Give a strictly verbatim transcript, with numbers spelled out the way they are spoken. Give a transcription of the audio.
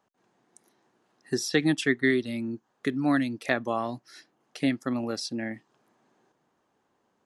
His signature greeting, "Good morning, Cabal," came from a listener.